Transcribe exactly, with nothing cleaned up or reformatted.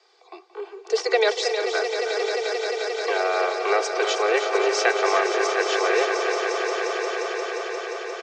То есть ты коммерческий? У нас сто человек, но не вся команда, пять человек.